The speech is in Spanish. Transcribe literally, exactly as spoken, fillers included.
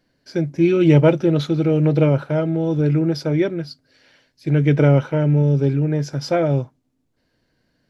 Sentido, y aparte nosotros no trabajamos de lunes a viernes, sino que trabajamos de lunes a sábado.